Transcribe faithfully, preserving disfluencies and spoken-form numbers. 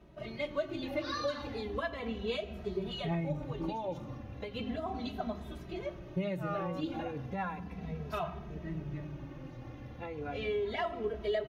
الندوات اللي فاتت قلت الوبريات اللي هي الكوخ والكوخ بجيب لهم ليفه مخصوص كده لازم ابدعك. اه ايوه لو لو